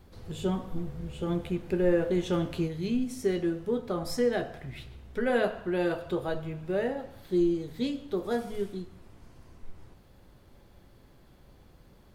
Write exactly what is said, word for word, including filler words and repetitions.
Jean, Jean qui pleure et Jean qui rit, c'est le beau temps, c'est la pluie. Pleure, pleure, t'auras du beurre, ris, ris, t'auras du riz.